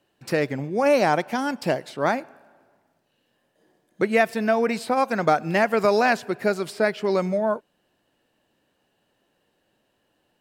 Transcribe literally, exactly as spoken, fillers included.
taken way out of context, right? But you have to know what he's talking about. Nevertheless, because of sexual immorality,